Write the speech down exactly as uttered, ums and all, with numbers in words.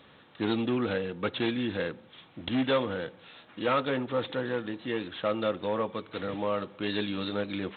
किरंदुल है, बचेली है, गीदम है। यहाँ का इंफ्रास्ट्रक्चर देखिए, शानदार गौरव पथ का निर्माण, पेयजल योजना के लिए